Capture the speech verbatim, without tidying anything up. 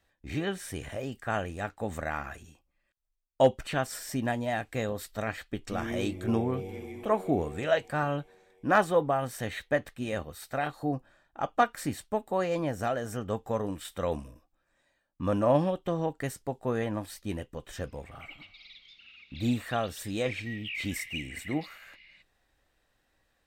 žil si Hejkal jako v ráji. Občas si na nějakého strašpytla hejknul, trochu ho vylekal, nazobal se špetky jeho strachu a pak si spokojeně zalezl do korun stromu. Mnoho toho ke spokojenosti nepotřeboval. Dýchal svěží, čistý vzduch